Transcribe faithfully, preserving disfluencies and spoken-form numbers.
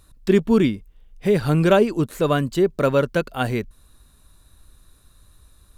त्रिपुरी हे हंग्राई उत्सवांचे प्रवर्तक आहेत.